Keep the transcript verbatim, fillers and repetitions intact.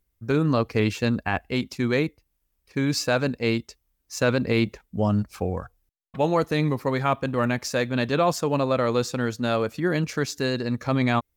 Boone location at eight two eight, two seven eight, seven eight one four. One more thing before we hop into our next segment. I did also want to let our listeners know, if you're interested in coming out